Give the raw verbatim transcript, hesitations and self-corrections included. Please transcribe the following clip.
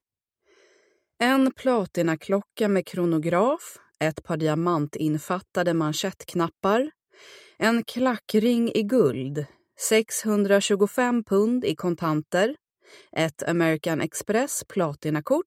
En platinaklocka med kronograf, ett par diamantinfattade manschettknappar, en klackring i guld, sexhundratjugofem pund i kontanter, ett American Express platinakort